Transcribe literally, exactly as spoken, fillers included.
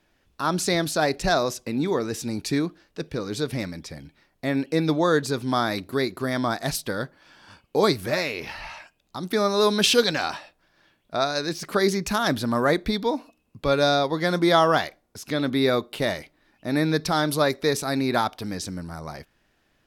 I'm Sam Seitels, and you are listening to The Pillars of Hamilton. And in the words of my great-grandma Esther, oy vey, I'm feeling a little mashugana. Uh, this is crazy times, am I right, people? But uh, we're going to be all right. It's going to be okay. And in the times like this, I need optimism in my life.